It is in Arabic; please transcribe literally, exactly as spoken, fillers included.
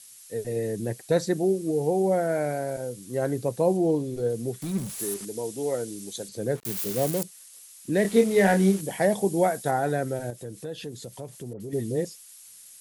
آه، نكتسبه، وهو يعني تطور مفيد لموضوع المسلسلات والدراما. لكن يعني هياخد وقت على ما تنتشر ثقافته ما بين الناس.